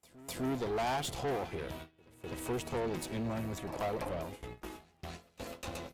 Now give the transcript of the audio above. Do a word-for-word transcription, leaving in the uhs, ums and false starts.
through the last hole here, for the first hole that's in line with your pilot valve.